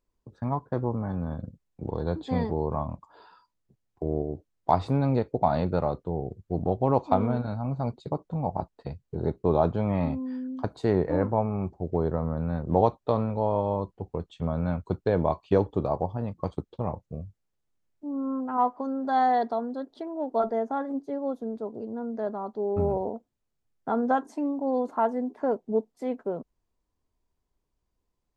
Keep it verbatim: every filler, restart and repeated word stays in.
생각해보면은 뭐 응, 여자친구랑 뭐 맛있는 게 꼭 아니더라도 뭐 먹으러 응, 가면은 항상 찍었던 것 같아. 그게 또 나중에 음, 같이 응, 앨범 보고 이러면은 먹었던 것도 그렇지만은 그때 막 기억도 나고 하니까 좋더라고. 음, 아, 근데 남자친구가 내 사진 찍어준 적 있는데 응. 나도 남자친구 사진 특 못 찍음.